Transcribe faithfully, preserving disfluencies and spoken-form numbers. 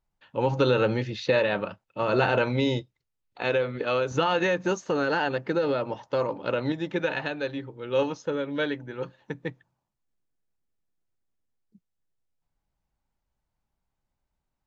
او افضل ارميه في الشارع بقى، اه لا ارميه. ارمي اوزعه ديت يا اسطى، انا لا انا كده بقى محترم، ارميه دي كده اهانه ليهم، اللي هو بص انا الملك دلوقتي.